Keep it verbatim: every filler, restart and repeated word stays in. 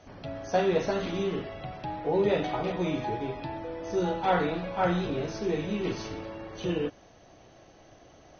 三月三十一日，国务院常务会议决定，自二零二一年四月一日起至